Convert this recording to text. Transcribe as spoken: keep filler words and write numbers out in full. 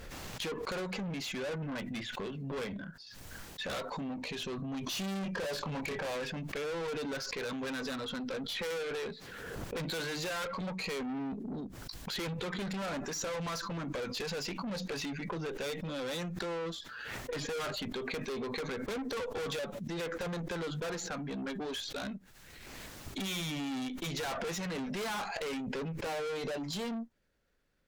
Yo creo que en mi ciudad no hay discos buenas, o sea, como que son muy chicas, como que cada vez son peores, las que eran buenas ya no son tan chéveres, entonces ya como que mm, siento que últimamente he estado más como en parches así como específicos de techno, eventos, ese barcito que te digo que frecuento, o ya directamente los bares también me gustan, y, y ya pues en el día he intentado ir al gym,